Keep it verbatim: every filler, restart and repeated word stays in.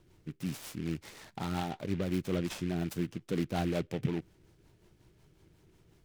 ha ribadito la vicinanza di tutta l'Italia al popolo